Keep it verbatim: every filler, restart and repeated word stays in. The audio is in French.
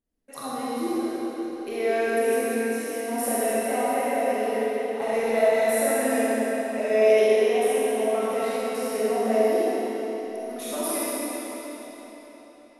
Être en équipe et euh, tes objectifs ils vont s'adapter en fait avec, euh, avec la personne euh, euh, et les personnes qui vont partager quotidiennement ta vie. Donc je pense que tu